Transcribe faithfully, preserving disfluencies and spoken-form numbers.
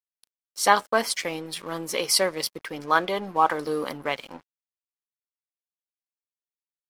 South West Trains runs a service between London, Waterloo and Reading.